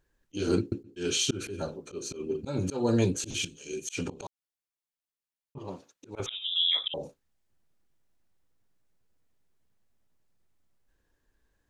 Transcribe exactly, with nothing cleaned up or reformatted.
也很也是非常有特色的。那你在外面其实也吃不到啊，因为